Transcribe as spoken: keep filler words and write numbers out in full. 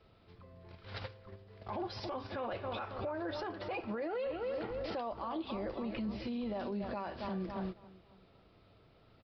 Almost smells kind of like popcorn or something. Really? So on here we can see that we've got some